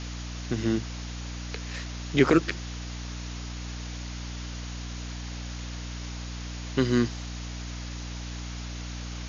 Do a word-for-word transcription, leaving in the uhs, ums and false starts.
Ujú. Yo creo que ujú.